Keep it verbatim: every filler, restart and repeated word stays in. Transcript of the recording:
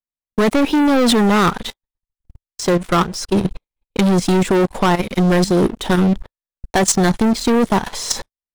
"Whether he knows or not," said Vronsky, in his usual quiet and resolute tone, "that's nothing to do with us.